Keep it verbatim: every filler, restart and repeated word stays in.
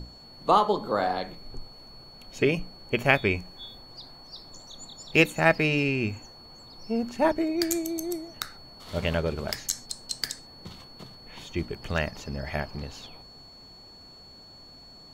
Bobblegrag. See? It's happy. It's happy. It's happy. Okay, now go to class. Stupid plants and their happiness.